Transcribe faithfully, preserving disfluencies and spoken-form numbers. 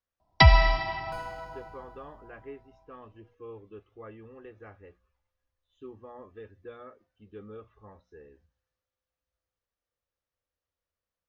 Cependant, la résistance du fort de Troyon les arrête, sauvant Verdun qui demeure française.